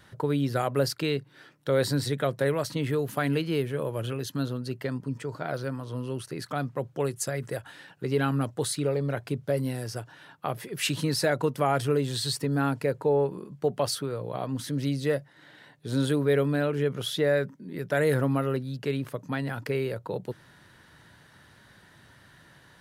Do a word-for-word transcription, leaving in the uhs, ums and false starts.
Takový záblesky, to já jsem si říkal, tady vlastně žijou fajn lidi, že jo, vařili jsme s Honzikem Punčochářem a s Honzou Stejsklem pro Policajt a lidi nám naposílali mraky peněz a, a všichni se jako tvářili, že se s tím nějak jako popasujou a musím říct, že že jsem si uvědomil, že prostě je tady hromada lidí, kteří fakt mají nějaký jako